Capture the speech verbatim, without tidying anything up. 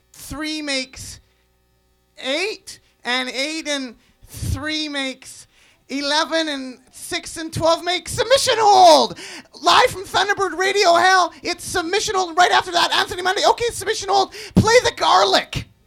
three makes eight, and eight and three makes eleven, and six and twelve make Submission Hold. Live from Thunderbird Radio Hell, it's Submission Hold. Right after that, Anthony Monday. Okay, Submission Hold. Play the garlic.